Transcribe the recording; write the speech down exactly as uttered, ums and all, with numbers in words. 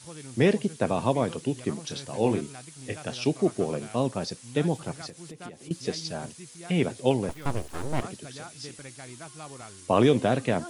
Merkittävä havainto tutkimuksesta oli, että sukupuolen kaltaiset demografiset tekijät itsessään eivät olleet merkityksellisiä. Paljon tärkeämpää